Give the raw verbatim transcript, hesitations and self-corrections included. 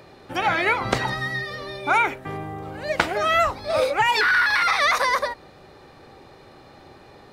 Cái này đó. Hả? Đây.